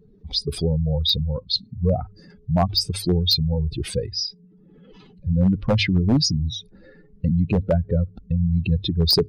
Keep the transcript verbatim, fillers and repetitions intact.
mops the floor more, some more, blah, mops the floor some more with your face. And then the pressure releases, and you get back up, and you get to go sit